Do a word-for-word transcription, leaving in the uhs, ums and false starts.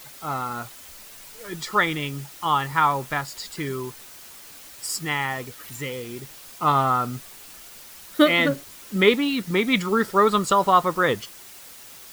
uh, training on how best to snag Zaid. Um, and maybe maybe Drew throws himself off a bridge.